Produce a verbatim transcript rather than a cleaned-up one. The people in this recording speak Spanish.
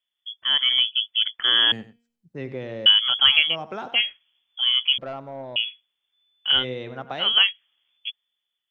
Así que nueva plata, compramos eh, una paella